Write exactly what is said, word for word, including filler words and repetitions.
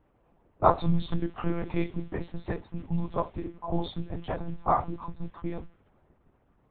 Dazu müssen wir Prioritäten besser setzen und uns auf die großen, entscheidenden Fragen konzentrieren.